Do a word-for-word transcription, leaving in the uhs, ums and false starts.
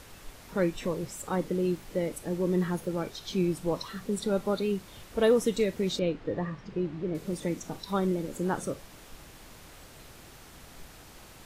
pro-choice. I believe that a woman has the right to choose what happens to her body, but I also do appreciate that there have to be, you know, constraints about time limits and that sort of